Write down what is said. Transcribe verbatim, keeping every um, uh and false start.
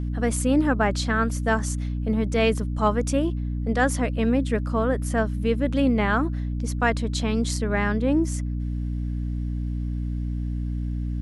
Have I seen her by chance thus in her days of poverty, and does her image recall itself vividly now, despite her changed surroundings?